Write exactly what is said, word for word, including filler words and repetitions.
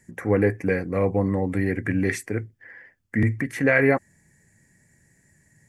Tuvaletle lavabonun olduğu yeri birleştirip büyük bir kiler